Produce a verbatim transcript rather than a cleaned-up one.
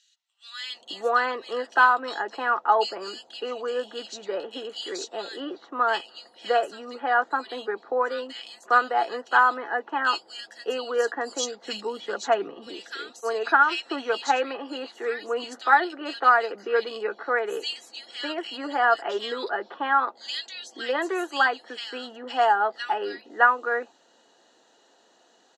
one installment account open, it will give you that history. And each month that you have something reporting from that installment account, it will continue to boost your payment history. When it comes to your payment history, when you first get started building your credit, since you have a new account, lenders like to see you have a longer